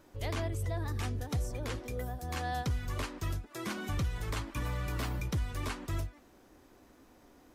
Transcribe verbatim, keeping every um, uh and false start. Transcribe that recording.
دغر اسلام بسودوا